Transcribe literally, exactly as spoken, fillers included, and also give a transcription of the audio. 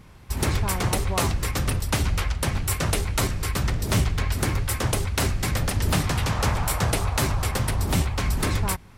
Try as well.